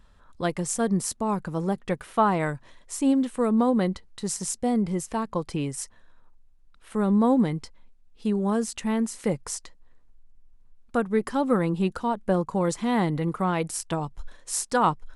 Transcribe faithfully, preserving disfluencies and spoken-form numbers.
like a sudden spark of electric fire, seemed for a moment to suspend his faculties. For a moment he was transfixed. But recovering, he caught Belcour's hand and cried, "Stop! Stop!